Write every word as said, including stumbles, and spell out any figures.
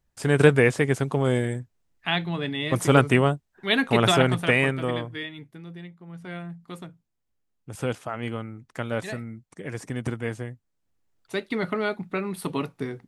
Versiones tres D S que son como de Ah, como de N E S y consola cosas así. antigua, Bueno, es que como la todas las Super consolas portátiles Nintendo, de Nintendo tienen como esas cosas. la Super Famicom, con la Mira, versión, el skin de tres D S. ¿sabes qué? Mejor me voy a comprar un soporte.